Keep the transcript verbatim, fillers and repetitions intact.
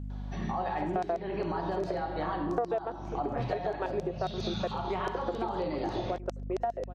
और एडमिनिस्ट्रेटर के माध्यम से आप यहाँ लूटना और भ्रष्टाचार आप यहाँ कब चुनाव लेने जा रहे हैं?